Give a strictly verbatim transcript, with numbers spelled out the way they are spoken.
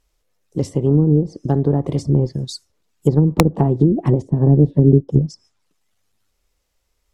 Les cerimònies van durar tres mesos i es van portar allí a les sagrades relíquies.